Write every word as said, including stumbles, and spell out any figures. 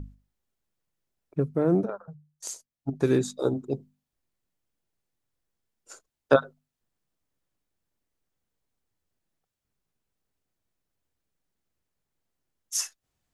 ¿Qué panda? Interesante. Ah,